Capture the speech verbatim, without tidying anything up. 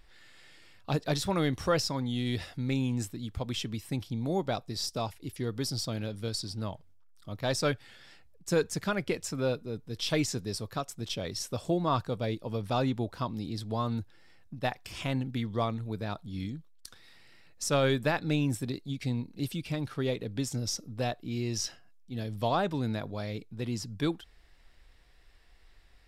I, I just want to impress on you means that you probably should be thinking more about this stuff if you're a business owner versus not. Okay, so to, to kind of get to the, the, the chase of this, or cut to the chase, the hallmark of a, of a valuable company is one that can be run without you. So that means that it, you can, if you can create a business that is, you know, viable in that way, that is built